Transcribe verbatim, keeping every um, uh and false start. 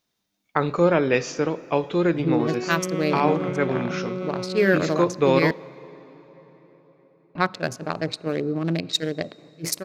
Ancora all'estero, autore di Who has Moses, passed away, Our Revolution, last year or the disco last few years d'oro talk to us about their story. We wanna make sure that these sto